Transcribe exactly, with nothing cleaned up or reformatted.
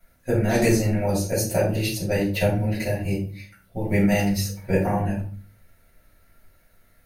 The magazine was established by John Mulcahy, who remains the owner.